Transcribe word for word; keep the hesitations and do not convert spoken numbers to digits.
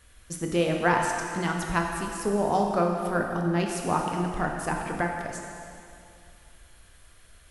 It was the day of rest, announced Patsy, so we'll all go for a nice walk in the parks after breakfast.